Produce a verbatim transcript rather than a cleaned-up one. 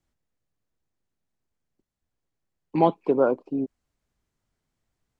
مط بقى كتير.